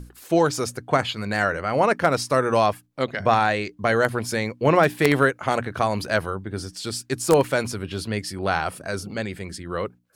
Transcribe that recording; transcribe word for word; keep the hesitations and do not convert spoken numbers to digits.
force us to question the narrative. I want to kind of start it off okay. by by referencing one of my favorite Hanukkah columns ever, because it's just it's so offensive it just makes you laugh, as many things he wrote.